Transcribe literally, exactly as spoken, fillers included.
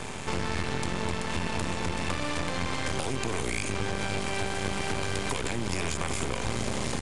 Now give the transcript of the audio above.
Hoy por hoy, con Ángeles Barceló.